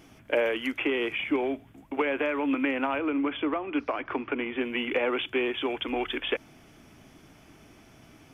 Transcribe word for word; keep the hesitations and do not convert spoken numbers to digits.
uh, U K show where they're on the main aisle and we're surrounded by companies in the aerospace, automotive sector.